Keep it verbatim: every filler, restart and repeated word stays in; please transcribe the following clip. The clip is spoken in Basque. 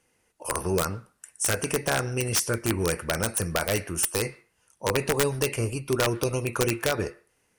Orduan, zatiketa administratiboek banatzen bagaituzte, hobeto geundeke egitura autonomikorik gabe?